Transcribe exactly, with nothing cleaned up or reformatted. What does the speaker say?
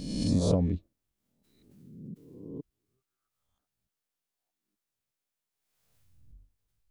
Zombie.